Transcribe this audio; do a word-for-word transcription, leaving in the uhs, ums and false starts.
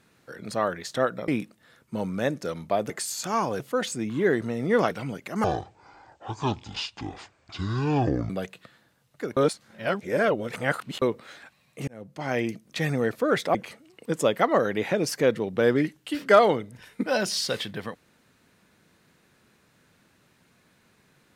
It's already starting to eat momentum by the solid first of the year, man. You're like, I'm like, I'm oh, I got this stuff down. Like, look at this. Yeah, yeah. So, you know, by January first, like, it's like I'm already ahead of schedule, baby. Keep going. That's such a different.